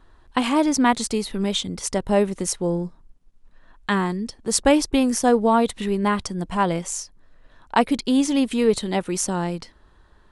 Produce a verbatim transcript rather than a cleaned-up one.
I had His Majesty's permission to step over this wall, and, the space being so wide between that and the palace, I could easily view it on every side.